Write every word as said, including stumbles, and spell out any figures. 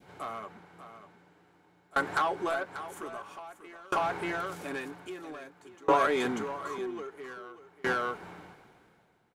um, um, an outlet for the hot air, hot air, and an inlet to draw in cooler air, air